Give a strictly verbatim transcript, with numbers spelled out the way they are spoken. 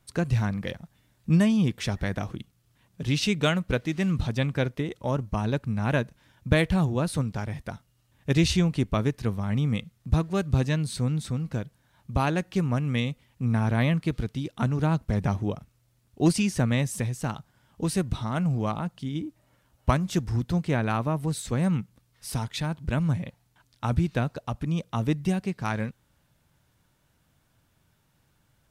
उसका ध्यान गया, नई इच्छा पैदा हुई। ऋषिगण प्रतिदिन भजन करते और बालक नारद बैठा हुआ सुनता रहता। ऋषियों की पवित्र वाणी में भगवत भजन सुन सुनकर बालक के मन में नारायण के प्रति अनुराग पैदा हुआ। उसी समय सहसा उसे भान हुआ कि पंचभूतों के अलावा वो स्वयं साक्षात ब्रह्म है। अभी तक अपनी अविद्या के कारण